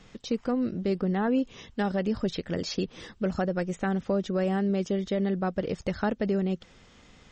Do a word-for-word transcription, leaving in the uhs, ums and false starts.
چې کوم بیګناوي ناغدي خوشی کړل شي. بلخو د پاکستان فوج ویان میجر جنرال بابر افتخار په دیونه